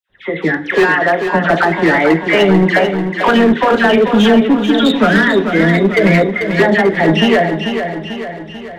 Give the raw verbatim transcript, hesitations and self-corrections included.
Estructuradas con capacidades técnicas, con el fortalecimiento institucional que deben tener las alcaldías.